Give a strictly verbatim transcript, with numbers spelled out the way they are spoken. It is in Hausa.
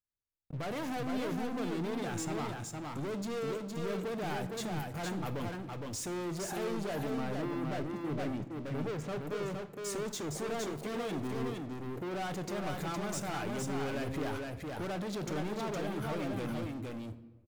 bare hari ya duba menene a sama ya je ya gwada cin farin abin sai ya ji ai jajimare ba kiɗo ba ne da zai sauko sai ce kura da kenan duro kura ta taimaka masa ya zo lafiya kura ta ce to ni ma bari in hau in gani